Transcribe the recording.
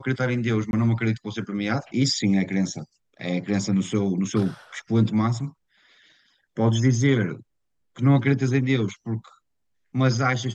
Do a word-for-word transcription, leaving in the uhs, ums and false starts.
acreditar em Deus, mas não acredito que vou ser premiado, isso sim é crença. É a crença no seu, no seu expoente máximo. Podes dizer que não acreditas em Deus, porque, mas achas